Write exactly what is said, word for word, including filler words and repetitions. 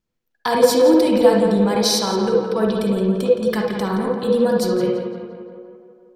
Ha ricevuto i gradi di maresciallo, poi di tenente, di capitano e di maggiore.